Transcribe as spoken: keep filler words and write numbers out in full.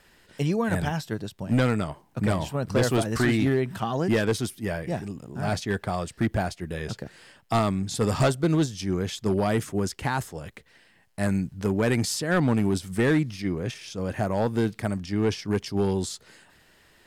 And you weren't and, a pastor at this point? No, no, no. Okay, no. I just want to clarify. This was, this pre, was you're in college? Yeah, this was, yeah, yeah. last right. year of college, pre-pastor days. Okay. Um, so the husband was Jewish, the wife was Catholic, and the wedding ceremony was very Jewish, so it had all the kind of Jewish rituals.